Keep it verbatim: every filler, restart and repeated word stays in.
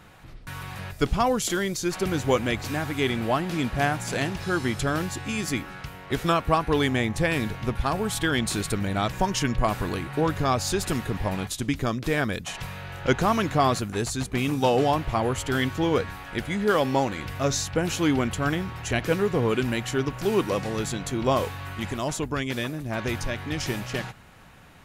The power steering system is what makes navigating winding paths and curvy turns easy. If not properly maintained, the power steering system may not function properly or cause system components to become damaged. A common cause of this is being low on power steering fluid. If you hear a moaning, especially when turning, check under the hood and make sure the fluid level isn't too low. You can also bring it in and have a technician check